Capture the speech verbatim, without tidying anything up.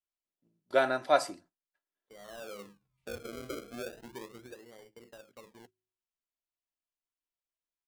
ganan fácil.